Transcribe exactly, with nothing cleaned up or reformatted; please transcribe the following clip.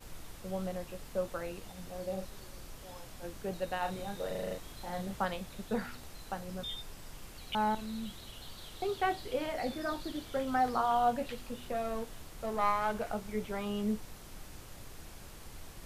the women are just so great, and they're there for the good, the bad, and the ugly, and the funny, because they're funny women. Um, I think that's it. I did also just bring my log, just to show the log of your drains.